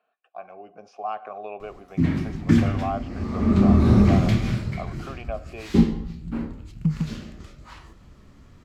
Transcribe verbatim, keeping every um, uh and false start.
I know we've been slacking a little bit. We've been consistent with our live stream, but we got a, a recruiting update.